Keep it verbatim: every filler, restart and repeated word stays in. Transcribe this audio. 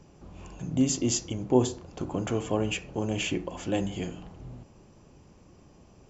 this is imposed to control foreign ownership of land here